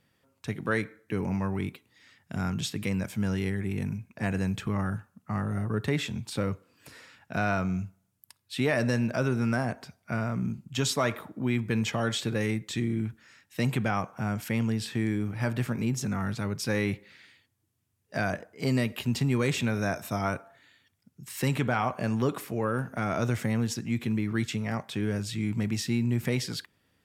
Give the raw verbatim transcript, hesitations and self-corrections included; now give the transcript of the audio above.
take a break, do it one more week, um, just to gain that familiarity and add it into our our uh, rotation. So, um, so yeah. And then other than that, um, just like we've been charged today to think about uh, families who have different needs than ours, I would say, uh, in a continuation of that thought, think about and look for uh, other families that you can be reaching out to as you maybe see new faces.